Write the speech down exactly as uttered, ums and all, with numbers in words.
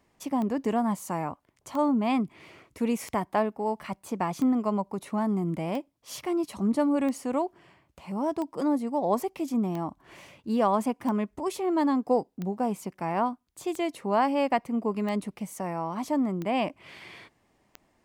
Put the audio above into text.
시간도 늘어났어요. 처음엔 둘이 수다 떨고 같이 맛있는 거 먹고 좋았는데 시간이 점점 흐를수록 대화도 끊어지고 어색해지네요. 이 어색함을 뿌실 만한 곡 뭐가 있을까요? 치즈 좋아해 같은 곡이면 좋겠어요 하셨는데